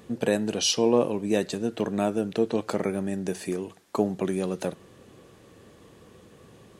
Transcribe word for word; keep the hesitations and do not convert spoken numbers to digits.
Va emprendre sola el viatge de tornada amb tot el carregament de fil, que omplia la tartana.